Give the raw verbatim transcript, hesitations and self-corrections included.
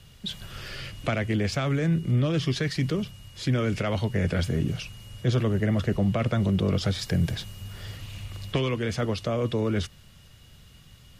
para que les hablen no de sus éxitos, sino del trabajo que hay detrás de ellos. Eso es lo que queremos que compartan con todos los asistentes. Todo lo que les ha costado, todo el esfuerzo.